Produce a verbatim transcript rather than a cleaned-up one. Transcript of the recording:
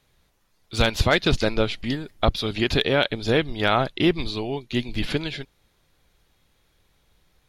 Sein zweites Länderspiel absolvierte er im selben Jahr ebenso gegen die finnische